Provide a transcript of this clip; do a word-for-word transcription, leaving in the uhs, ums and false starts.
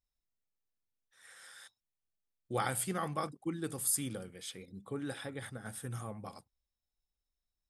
وعارفين عن بعض كل تفصيلة يا باشا، يعني كل حاجة احنا عارفينها عن بعض.